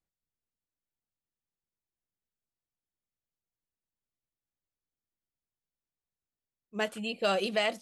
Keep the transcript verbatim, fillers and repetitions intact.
Ma ti dico, i vertici